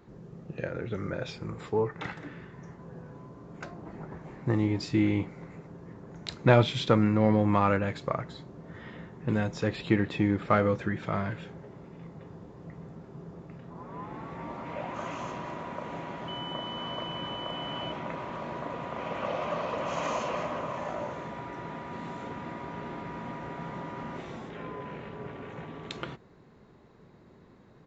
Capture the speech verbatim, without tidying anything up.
Yeah, there's a mess in the floor. Then you can see now it's just a normal modded Xbox, and that's Executor two five oh three five.